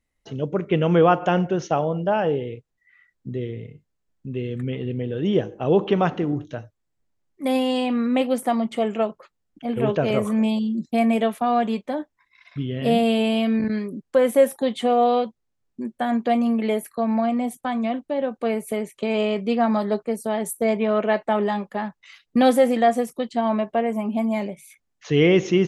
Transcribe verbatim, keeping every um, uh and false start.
sino porque no me va tanto esa onda de, de, de, me- de melodía. ¿A vos qué más te gusta? Eh, me gusta mucho el rock. El ¿Te gusta rock el es rock? mi género favorito. Bien, Em, pues escucho tanto en inglés como en español, pero pues es que, digamos, lo que es Soda Stereo, Rata Blanca, no sé si las has escuchado, me parecen geniales. sí, sí,